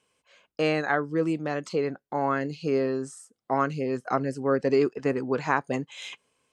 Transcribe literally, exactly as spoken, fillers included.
And I really meditated on his on his on his word that it that it would happen.